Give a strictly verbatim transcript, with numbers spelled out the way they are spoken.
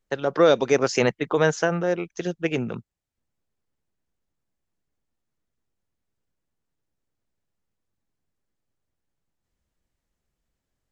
hacer la prueba, porque recién estoy comenzando el Tears of the Kingdom.